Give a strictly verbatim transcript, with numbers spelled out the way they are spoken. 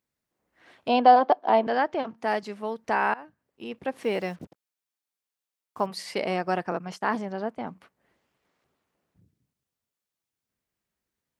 E ainda dá ainda dá tempo, tá, de voltar e ir pra feira. Como se eh, agora acaba mais tarde, ainda dá tempo.